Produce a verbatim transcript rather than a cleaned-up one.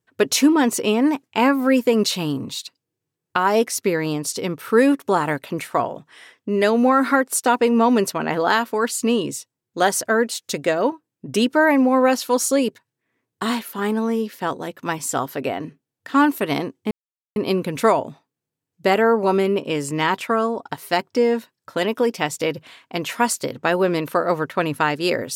But two months in, everything changed. I experienced improved bladder control, no more heart-stopping moments when I laugh or sneeze, less urge to go, deeper and more restful sleep. I finally felt like myself again, confident and in control. Better Woman is natural, effective, clinically tested, and trusted by women for over twenty-five years.